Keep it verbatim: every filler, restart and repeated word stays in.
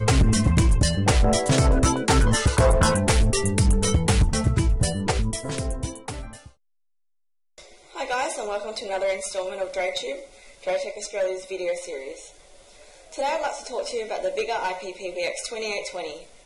Hi guys, and welcome to another instalment of DroTube, DroTech Australia's video series. Today I'd like to talk to you about the Vigor I P P V X twenty-eight twenty,